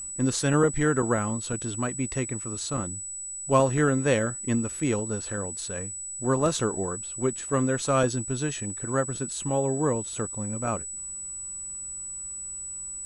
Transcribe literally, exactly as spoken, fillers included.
In the center appeared a round such as might be taken for the sun, while here and there, in the field, as heralds say, were lesser orbs, which from their size and position could represent smaller worlds circling about it.